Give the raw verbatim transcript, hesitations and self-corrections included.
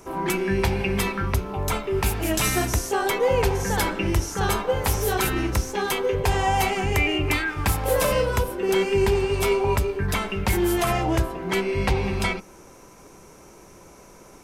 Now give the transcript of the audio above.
It's a sunny, sunny, sunny, sunny, sunny day. Play with me, play with me.